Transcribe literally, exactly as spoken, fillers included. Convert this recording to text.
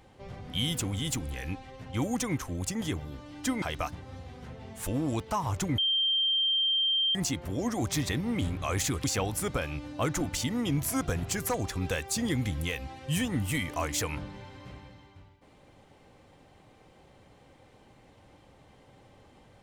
一九一九年，邮政储金业务正开办，服务大众经济薄弱之人民而设，小资本而助平民资本之造成的经营理念孕育而生。